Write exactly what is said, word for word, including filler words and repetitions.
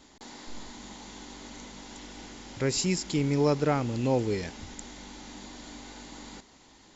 российские мелодрамы новые